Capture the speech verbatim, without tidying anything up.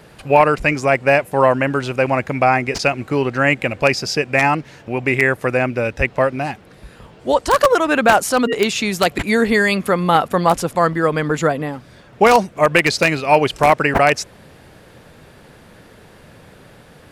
water, things like that for our members if they want to come by and get something cool to drink and a place to sit down. We'll be here for them to take part in that. Well, talk a little bit about some of the issues like that you're hearing from uh, from lots of Farm Bureau members right now. Well, our biggest thing is always property rights.